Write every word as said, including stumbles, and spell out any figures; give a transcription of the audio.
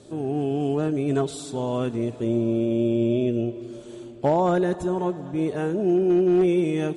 ومن الصالحين. قالت رب أني